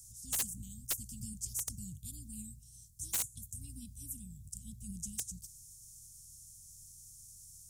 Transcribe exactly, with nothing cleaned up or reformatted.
adhesive mounts that can go just about anywhere, plus a three-way pivot arm to help you adjust your